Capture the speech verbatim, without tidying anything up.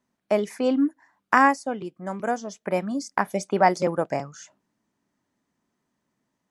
El film ha assolit nombrosos premis a festivals europeus.